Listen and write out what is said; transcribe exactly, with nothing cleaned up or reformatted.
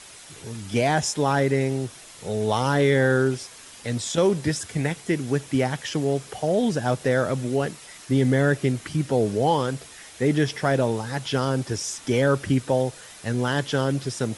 gaslighting, liars, and so disconnected with the actual polls out there of what the American people want. They just try to latch on to scare people and latch on to some